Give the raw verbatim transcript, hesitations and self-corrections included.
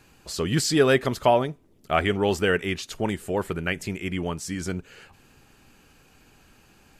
So U C L A comes calling. Uh, he enrolls there at age twenty-four for the nineteen eighty-one season.